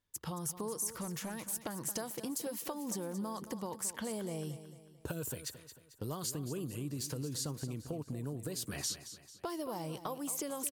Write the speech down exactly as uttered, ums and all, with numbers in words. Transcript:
Passports, contracts, bank stuff into a folder and mark the box clearly. Perfect. The last thing we need is to lose something important in all this mess. By the way, are we still asking